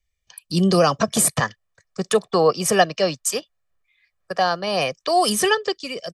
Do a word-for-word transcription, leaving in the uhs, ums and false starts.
인도랑 파키스탄. 그쪽도 이슬람이 껴있지. 그 다음에 또 이슬람들끼리,